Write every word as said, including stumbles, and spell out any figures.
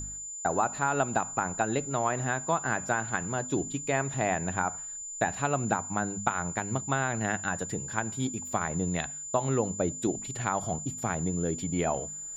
แต่ว่าถ้าลำดับต่างกันเล็กน้อยนะฮะก็อาจจะหันมาจูบที่แก้มแทนนะครับแต่ถ้าลำดับมันต่างกันมากๆนะฮะอาจจะถึงขั้นที่อีกฝ่ายนึงเนี่ยต้องลงไปจูบที่เท้าของอีกฝ่ายนึงเลยทีเดียว